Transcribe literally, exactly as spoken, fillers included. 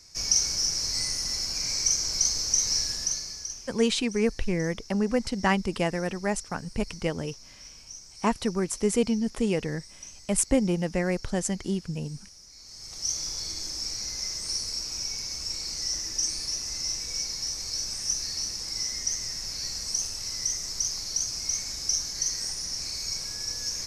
Recently she reappeared, and we went to dine together at a restaurant in Piccadilly, afterwards visiting a theater and spending a very pleasant evening.